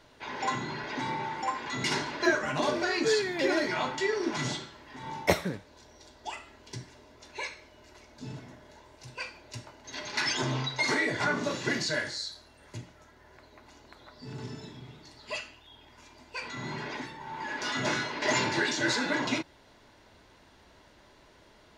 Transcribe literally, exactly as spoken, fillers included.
They're in our base, killing our dudes. We have the princess. The princess has been killed.